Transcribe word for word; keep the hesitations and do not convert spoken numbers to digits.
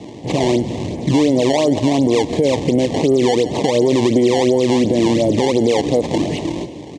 Time doing a large number of tests to make sure that it's uh, ready to be airworthy and uh, delivered to our customers.